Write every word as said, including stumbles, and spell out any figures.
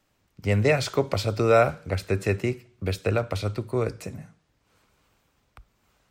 Jende asko pasatu da gaztetxetik bestela pasatuko ez zena.